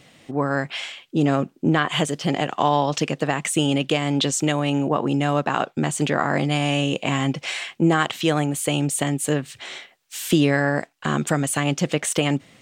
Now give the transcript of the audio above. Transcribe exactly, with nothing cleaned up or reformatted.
were, you know, not hesitant at all to get the vaccine. Again, just knowing what we know about messenger R N A and not feeling the same sense of fear um, from a scientific standpoint.